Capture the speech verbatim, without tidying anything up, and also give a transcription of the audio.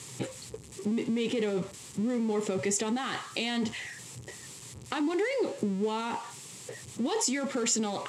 m- make it a room more focused on that. And I'm wondering what, what's your personal